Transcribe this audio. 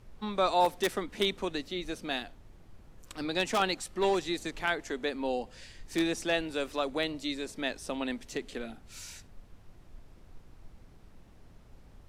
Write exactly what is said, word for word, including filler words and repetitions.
Number of different people that Jesus met. And we're going to try and explore Jesus' character a bit more through this lens of like when Jesus met someone in particular.